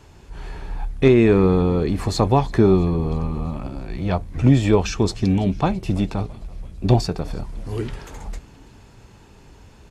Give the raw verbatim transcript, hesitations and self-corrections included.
Et euh, il faut savoir qu'il euh, y a plusieurs choses qui n'ont pas été dites à, dans cette affaire. Oui.